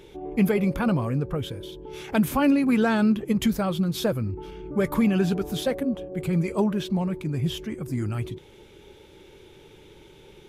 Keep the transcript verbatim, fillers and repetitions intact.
invading Panama in the process. And finally we land in two thousand seven, where Queen Elizabeth the Second became the oldest monarch in the history of the United States.